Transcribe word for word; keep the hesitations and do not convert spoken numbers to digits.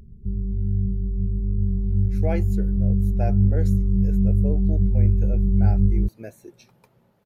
Schweitzer notes that mercy is the focal point of Matthew's message.